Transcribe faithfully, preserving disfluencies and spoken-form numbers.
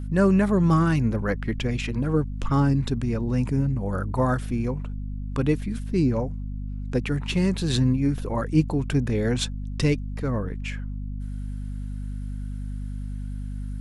No, never mind the reputation, never pine to be a Lincoln or a Garfield. But if you feel that your chances in youth are equal to theirs, take courage.